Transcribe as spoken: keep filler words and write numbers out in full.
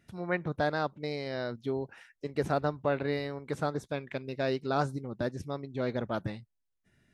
Moment होता है ना अपने अ, जो जिनके साथ हम पढ़ रहे हैं उनके साथ स्पेंड करने का एक लास्ट दिन होता है जिसमें हम इंजॉय कर पाते हैं।